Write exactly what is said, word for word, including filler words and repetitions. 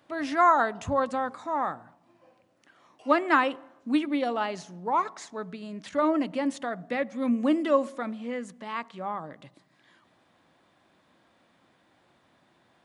Bergard towards our car. One night, we realized rocks were being thrown against our bedroom window from his backyard.